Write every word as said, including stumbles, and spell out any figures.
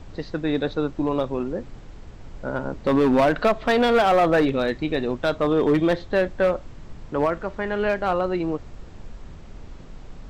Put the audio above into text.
এর সাথে যেটার সাথে তুলনা করলে। তবে ওয়ার্ল্ড কাপ ফাইনাল আলাদাই হয়, ঠিক আছে ওটা, তবে ওই ম্যাচটা একটা ওয়ার্ল্ড কাপ ফাইনালে একটা আলাদা ইমোশন।